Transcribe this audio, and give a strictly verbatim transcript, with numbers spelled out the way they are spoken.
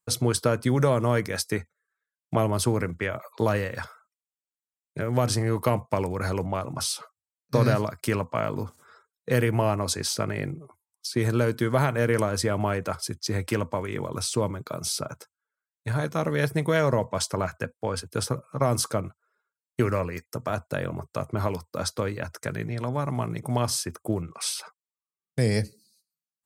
muistaa, että judo on oikeasti maailman suurimpia lajeja. Ja varsinkin kamppailu-urheilun maailmassa. Todella mm. kilpailu eri maanosissa, niin siihen löytyy vähän erilaisia maita sit siihen kilpaviivalle Suomen kanssa. Et ihan ei tarvitse edes niinku Euroopasta lähteä pois. Et jos Ranskan judoliitto päättää ilmoittaa, että me haluttaisiin toi jätkä, niin niillä on varmaan niinku massit kunnossa. Niin.